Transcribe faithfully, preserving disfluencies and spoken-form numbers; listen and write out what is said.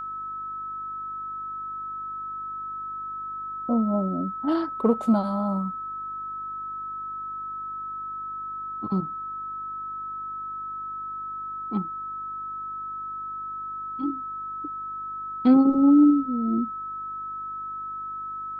어, 헉, 그렇구나. 응, 응, 응. 음,